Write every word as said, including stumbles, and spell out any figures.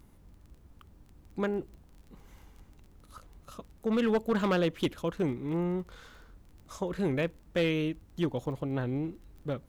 มันกูไม่รู้ว่ากูทำอะไรผิดเขาถึงเขาถึงได้ไปอยู่กับคนคนนั้นแบบ